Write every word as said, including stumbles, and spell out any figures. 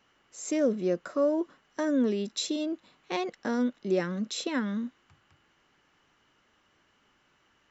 Sylvia Kho, Ng Li Chin and Ng Liang Chiang.